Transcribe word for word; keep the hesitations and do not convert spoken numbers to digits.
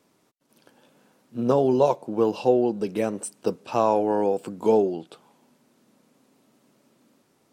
No lock will hold against the power of gold.